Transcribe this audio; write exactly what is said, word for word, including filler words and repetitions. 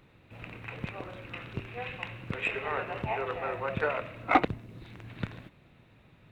Bless your heart. You better watch out.